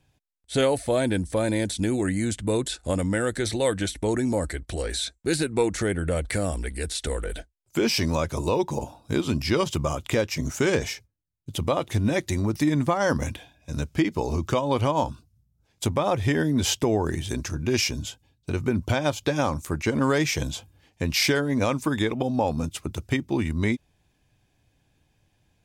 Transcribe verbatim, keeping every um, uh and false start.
Sell, find, and finance new or used boats on America's largest boating marketplace. Visit boat trader dot com to get started. Fishing like a local isn't just about catching fish. It's about connecting with the environment and the people who call it home. It's about hearing the stories and traditions that have been passed down for generations and sharing unforgettable moments with the people you meet.